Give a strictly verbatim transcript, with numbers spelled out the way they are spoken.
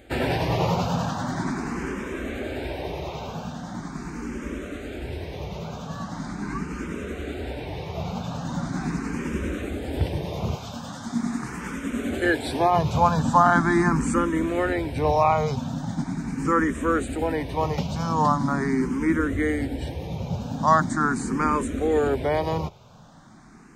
It's nine twenty-five a m Sunday morning, July thirty-first, twenty twenty-two on the meter gauge Archer Smouse Pour Bannon.